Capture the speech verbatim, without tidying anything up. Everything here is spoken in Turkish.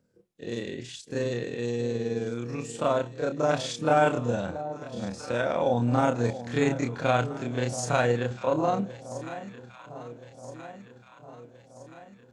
E, işte e, Rus arkadaşlar da mesela onlar da kredi kartı vesaire falan